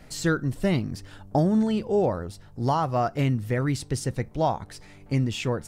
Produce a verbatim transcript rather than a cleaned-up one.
certain things. Only ores, lava, and very specific blocks. In the short